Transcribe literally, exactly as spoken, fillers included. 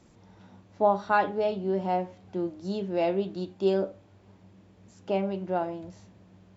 for hardware you have to give very detailed schematic drawings